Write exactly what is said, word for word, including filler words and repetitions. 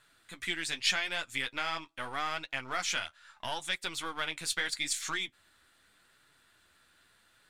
computers in China, Vietnam, Iran, and Russia. All victims were running Kaspersky's free